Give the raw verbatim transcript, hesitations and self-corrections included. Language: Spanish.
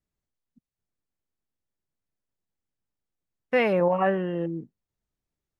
Sí, igual.